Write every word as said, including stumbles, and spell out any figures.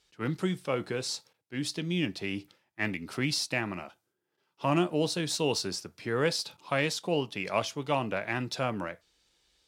to improve focus, boost immunity, and increase stamina. Hana also sources the purest, highest quality ashwagandha and turmeric.